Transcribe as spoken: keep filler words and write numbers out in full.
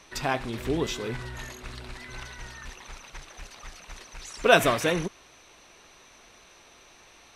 attack me foolishly. But that's all I'm saying.